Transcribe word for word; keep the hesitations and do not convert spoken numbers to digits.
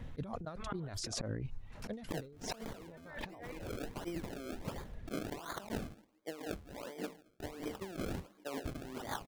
It ought not to be necessary, and if it is, it will not help.